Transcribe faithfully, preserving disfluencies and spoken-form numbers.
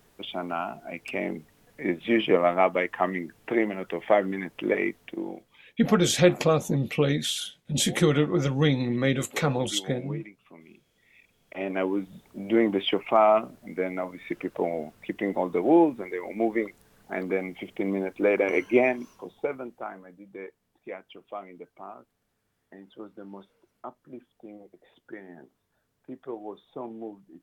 Shana, I came, as usual, a rabbi coming three minutes or five minutes late to... He put his headcloth in place and secured it with a ring made of camel skin. Waiting for me. And I was doing the shofar, and then obviously people were keeping all the rules, and they were moving. And then fifteen minutes later, again, for seventh time, I did the Tkiat shofar in the park. And it was the most uplifting experience. People were so moved. It